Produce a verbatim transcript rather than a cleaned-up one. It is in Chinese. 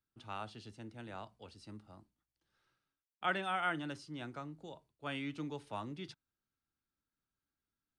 查事实千天聊，我是秦鹏。二零二二年的新年刚过，关于中国房地产